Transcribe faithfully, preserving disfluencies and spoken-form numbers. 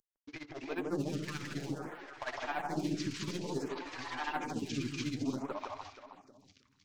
But if by tapping into people, tapping into people,